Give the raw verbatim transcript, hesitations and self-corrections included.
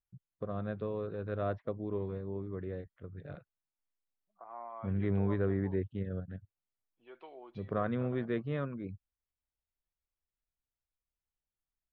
पुराने तो जैसे राज कपूर हो गए, वो भी बढ़िया एक्टर थे यार। हाँ ये उनकी तो मूवीज अभी भी मतलब देखी है मैंने। ये तो जो ओजीज पुरानी एक्टर मूवीज है। देखी है उनकी।